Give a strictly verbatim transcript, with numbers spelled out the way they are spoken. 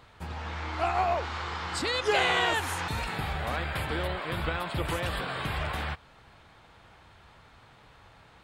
Oh! Tipped yes! in! All right, Phil inbounds to Branson.